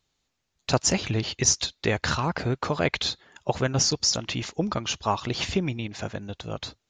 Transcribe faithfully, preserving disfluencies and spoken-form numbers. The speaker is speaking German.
Tatsächlich ist der Krake korrekt, auch wenn das Substantiv umgangssprachlich feminin verwendet wird.